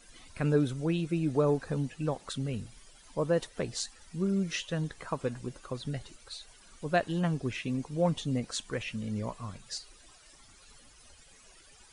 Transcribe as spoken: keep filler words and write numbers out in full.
Can those wavy, well-combed locks mean? Or that face, rouged and covered with cosmetics? Or that languishing, wanton expression in your eyes?